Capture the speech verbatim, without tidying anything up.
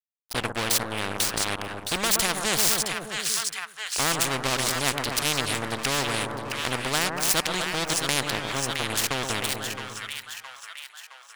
said a voice on the other side. "He must have this!" Arms were about his neck, detaining him in the doorway, and a black, subtly folded mantle hung from his shoulders.